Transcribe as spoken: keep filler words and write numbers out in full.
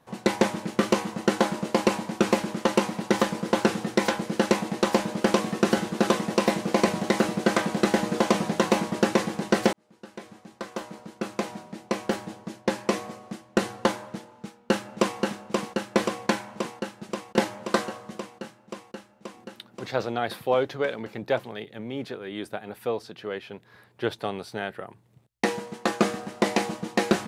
Which has a nice flow to it, and we can definitely immediately use that in a fill situation just on the snare drum.